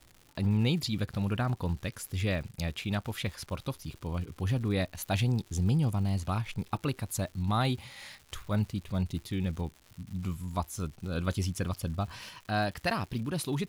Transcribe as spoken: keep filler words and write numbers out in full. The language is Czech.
Nejdříve k tomu dodám kontext, že Čína po všech sportovcích požaduje stažení zmiňované zvláštní aplikace My dvacet dvacet dva nebo dva tisíce dvacet dva, která prý bude sloužit